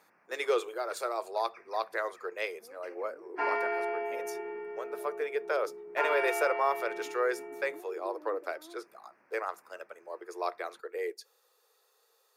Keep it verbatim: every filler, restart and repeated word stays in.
And then he goes, we gotta set off lock lockdown's grenades. And you're like, what? Lockdown has grenades? When the fuck did he get those? Anyway, they set them off and it destroys, thankfully, all the prototypes. Just gone. They don't have to clean up anymore because lockdown's grenades.